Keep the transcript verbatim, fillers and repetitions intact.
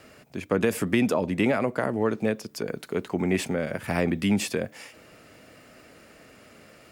Dus Baudet verbindt al die dingen aan elkaar. We hoorden het net, het, het, het communisme, geheime diensten.